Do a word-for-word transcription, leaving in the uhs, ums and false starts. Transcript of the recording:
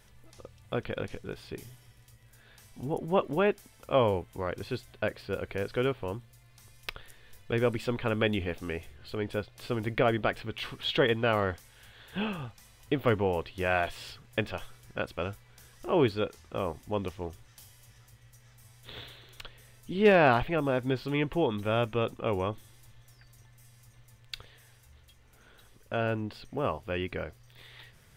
Okay, okay, let's see. What, what, where? Oh, right, let's just exit. Okay, let's go to a farm. Maybe there'll be some kind of menu here for me. Something to, something to guide me back to the tr straight and narrow. Info board, yes. Enter. That's better. Oh, is it? Oh, wonderful. Yeah, I think I might have missed something important there, but oh well. And, well, there you go.